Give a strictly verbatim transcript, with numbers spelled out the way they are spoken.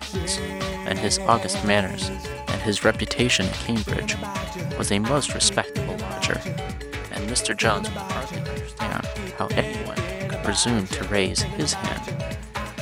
and his august manners, and his reputation at Cambridge, was a most respectable lodger, and Mister Jones would hardly understand how anyone could presume to raise his hand